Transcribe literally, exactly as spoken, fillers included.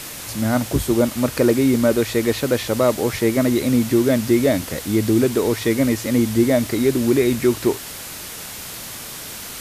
ismahan ku sugan marka laga yimaado sheegashada shabaab oo sheeganaya inay joogaan deegaanka iyo dawladda oo sheeganaysa inay deegaanka iyadu wali ay joogto